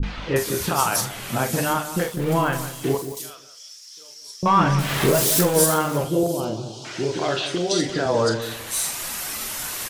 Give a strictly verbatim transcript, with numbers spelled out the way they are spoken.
It's a tie. I cannot pick one. Fine, let's go around the horn with our storytellers.